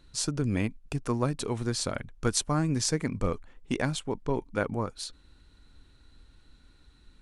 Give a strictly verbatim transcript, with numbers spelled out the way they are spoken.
said the mate. "Get the lights over the side." But spying the second boat, he asked what boat that was.